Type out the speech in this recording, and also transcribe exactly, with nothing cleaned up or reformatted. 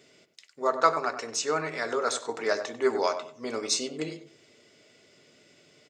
Guardò con attenzione e allora scoprì altri due vuoti, meno visibili.